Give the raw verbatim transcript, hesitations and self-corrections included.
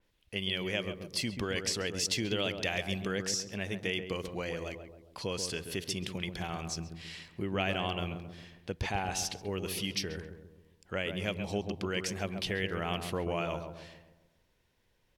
And, you know, we have a, two bricks, right? These two, they're like diving bricks. And I think they both weigh like close to fifteen, twenty pounds. And we ride on them the past or the future, right? And you have them hold the bricks and have them carried around for a while.